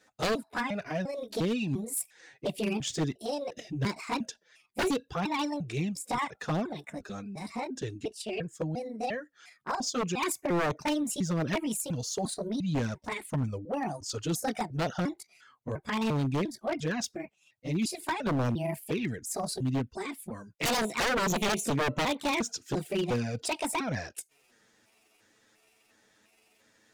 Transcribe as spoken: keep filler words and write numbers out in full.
of Pine Island Games. If you're interested in Nut Hunt, visit pine island games dot com and click on Nut Hunt and get your info in there. Also, Jasper claims he's on every single social media platform in the world, so just look up Nut Hunt or Pine Island Games or Jasper, and you should find them on your favorite social media platform. And as always, if you like to go podcast, feel free to check us out at